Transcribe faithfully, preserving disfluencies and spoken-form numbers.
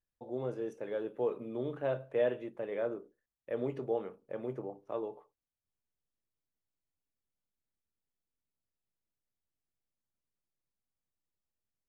algumas vezes, tá ligado? E, pô, nunca perde, tá ligado? É muito bom, meu. É muito bom, tá louco.